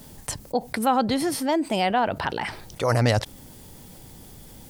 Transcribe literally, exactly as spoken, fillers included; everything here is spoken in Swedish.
Och vad har du för förväntningar idag då, Palle? Ja, nej, men jag